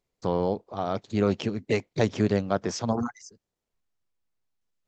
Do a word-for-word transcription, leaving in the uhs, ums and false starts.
と、あ、黄色い宮でっかい宮殿があって、その裏に